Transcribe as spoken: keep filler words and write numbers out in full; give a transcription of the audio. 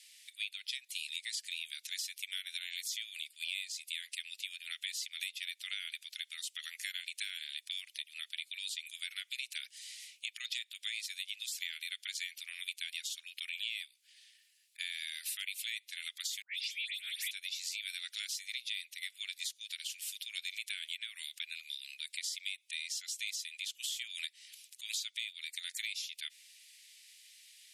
Guido Gentili, che scrive: a tre settimane dalle elezioni, i cui esiti, anche a motivo di una pessima legge elettorale, potrebbero spalancare all'Italia le porte di una pericolosa ingovernabilità, il progetto Paese degli industriali rappresenta una novità di assoluto rilievo. Eh, fa riflettere la passione civile in una scelta decisiva della classe dirigente che vuole discutere sul futuro dell'Italia in Europa e nel mondo e che si mette essa stessa in discussione, consapevole che la crescita